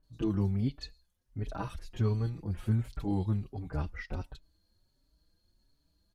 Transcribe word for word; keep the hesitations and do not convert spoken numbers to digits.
Dolomit mit acht Türmen und fünf Toren umgab Stadt.